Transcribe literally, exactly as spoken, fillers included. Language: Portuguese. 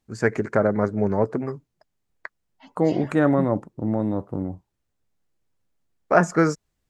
Você é aquele cara mais monótono. Com, o que é monó- monótono? Faz coisas.